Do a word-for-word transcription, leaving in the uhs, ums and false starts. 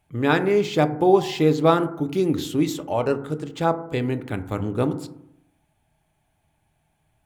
میانہِِ chef boss Schezwan cooking sauce آرڈرٕ خٲطرٕ چھا پیمیٚنٹ کنفٔرم گٔمٕژ؟